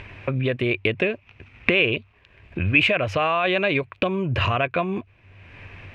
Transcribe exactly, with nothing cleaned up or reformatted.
भाव्यते यत् ते विषरसायनयुक्तं धारकं